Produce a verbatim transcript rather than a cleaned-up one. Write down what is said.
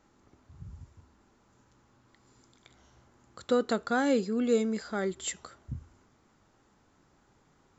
кто такая юлия михальчик